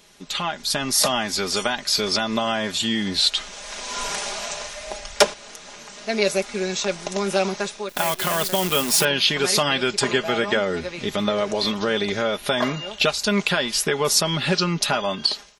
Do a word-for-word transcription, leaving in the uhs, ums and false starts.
Types and sizes of axes and knives used. Our correspondent says she decided to give it a go, even though it wasn't really her thing, just in case there was some hidden talent.